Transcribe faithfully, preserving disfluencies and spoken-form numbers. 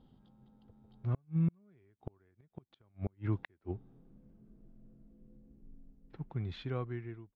なんの絵これ、猫ちゃんもいるけど、特に調べれる